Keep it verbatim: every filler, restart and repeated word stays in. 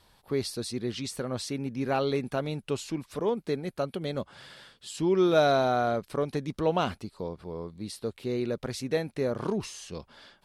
questo si registrano segni di rallentamento sul fronte, né tantomeno sul uh, fronte diplomatico, visto che il presidente russo